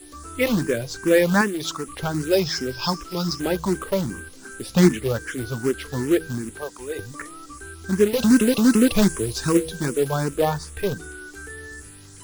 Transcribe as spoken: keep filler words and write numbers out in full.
In the desk lay a manuscript translation of Hauptmann's Michael Kohl, the stage directions of which were written in purple ink, and the little, little, little papers held together by a brass pin.